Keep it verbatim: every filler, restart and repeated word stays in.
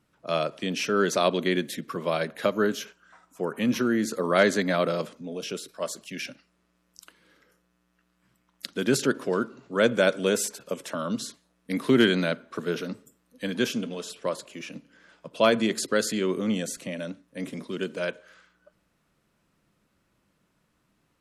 Uh, the insurer is obligated to provide coverage for injuries arising out of malicious prosecution. The district court read that list of terms included in that provision, in addition to malicious prosecution, applied the expressio unius canon, and concluded that